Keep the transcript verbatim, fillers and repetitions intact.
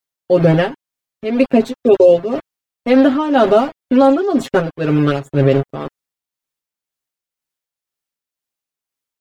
o dönem. Hem bir kaçış yolu oldu hem de hala da kullandığım alışkanlıklarım bunlar aslında benim şu an.